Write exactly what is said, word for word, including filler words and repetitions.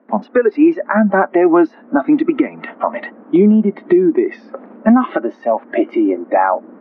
responsibilities and that there was nothing to be gained from it. You needed to do this. Enough of the self-pity and doubt.